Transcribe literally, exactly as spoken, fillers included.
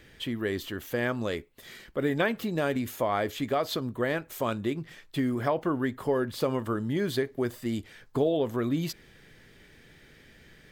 She raised her family. But in nineteen ninety-five, she got some grant funding to help her record some of her music with the goal of releasing